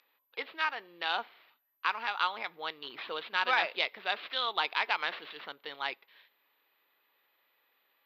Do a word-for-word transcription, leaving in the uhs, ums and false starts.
it's not enough. I don't have. I only have one niece, so it's not right. enough yet. Because I still like. I got my sister something like